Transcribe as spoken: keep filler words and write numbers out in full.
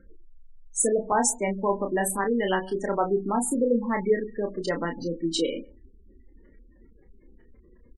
Selepas tempoh empat belas hari, lelaki terbabit masih belum hadir ke pejabat J P J.